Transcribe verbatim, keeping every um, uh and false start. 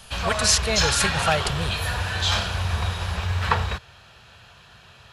What does scandal signify to me?